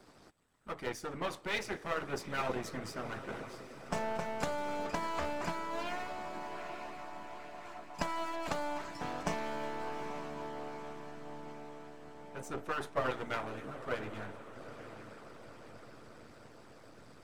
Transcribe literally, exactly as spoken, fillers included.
Okay, so the most basic part of this melody is going to sound like this. That's the first part of the melody. I'll play it again.